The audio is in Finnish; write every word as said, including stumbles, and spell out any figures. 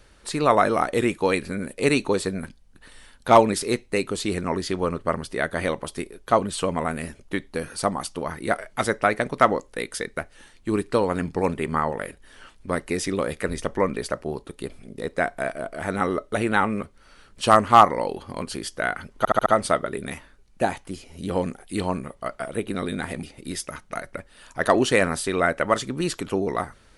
sillä lailla erikoisen, erikoisen kaunis, etteikö siihen olisi voinut varmasti aika helposti kaunis suomalainen tyttö samastua ja asettaa ikään kuin tavoitteeksi, että juuri tollainen blondi mä olen, vaikkei silloin ehkä niistä blondeista puhuttukin. Että hänellä lähinnä on Jean Harlow, on siis tämä kansainvälinen tähti, johon, johon Regina Linnahem istahtaa. Että aika useana sillä, että varsinkin viisikymmentäluvulla